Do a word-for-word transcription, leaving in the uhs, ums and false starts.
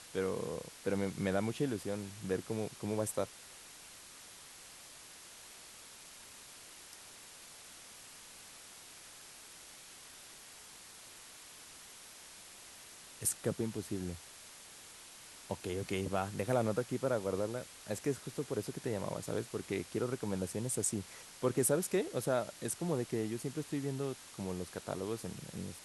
pero, pero me, me da mucha ilusión ver cómo, cómo va a estar. Escape imposible. Ok, ok, va. Deja la nota aquí para guardarla. Es que es justo por eso que te llamaba, ¿sabes? Porque quiero recomendaciones así. Porque, ¿sabes qué? O sea, es como de que yo siempre estoy viendo como los catálogos en, en